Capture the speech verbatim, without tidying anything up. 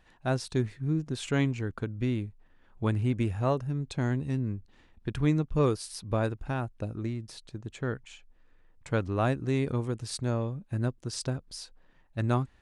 as to who the stranger could be, when he beheld him turn in between the posts by the path that leads to the church, tread lightly over the snow and up the steps, and knock